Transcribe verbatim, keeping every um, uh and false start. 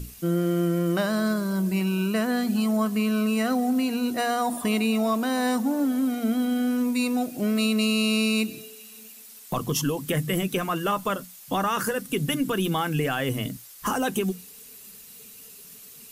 بالله وباليوم الآخر وما هم बिमुमिनीन। और कुछ लोग कहते हैं कि हम अल्लाह पर और आखिरत के दिन पर ईमान ले आए हैं, हालांकि वो